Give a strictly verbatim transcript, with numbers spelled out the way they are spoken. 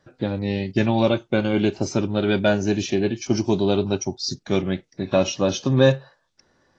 Yani genel olarak ben öyle tasarımları ve benzeri şeyleri çocuk odalarında çok sık görmekle karşılaştım ve